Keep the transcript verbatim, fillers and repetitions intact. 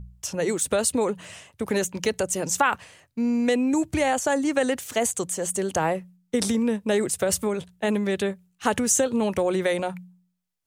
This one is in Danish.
så naivt spørgsmål. Du kan næsten gætte dig til hans svar. Men nu bliver jeg så alligevel lidt fristet til at stille dig et lignende naivt spørgsmål, Anne-Mette. Har du selv nogle dårlige vaner?